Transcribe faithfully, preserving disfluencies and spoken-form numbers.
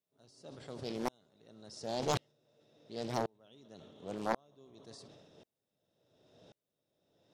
السبح في الماء لأن السابح يذهب بعيدا، والمراد بتسبيح